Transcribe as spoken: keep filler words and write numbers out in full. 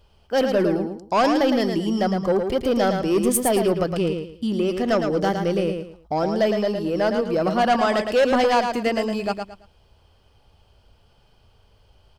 ಕರ್ಗಳು ಆನ್ಲೈನ್ನಲ್ಲಿ ನಮ್ಮ ಗೌಪ್ಯತೆನ ಭೇದಿಸ್ತಾ ಇರೋ ಬಗ್ಗೆ ಈ ಲೇಖನ ಓದಾದ್ಮೇಲೆ ಆನ್ಲೈನ್ನಲ್ಲಿ ಏನಾದ್ರೂ ವ್ಯವಹಾರ ಮಾಡಕ್ಕೆ ಭಯ ಆಗ್ತಿದೆ ನಂಗೀಗ.